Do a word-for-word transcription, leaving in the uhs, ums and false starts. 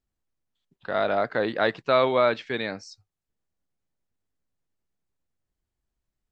Caraca, aí, aí que tá o- a diferença.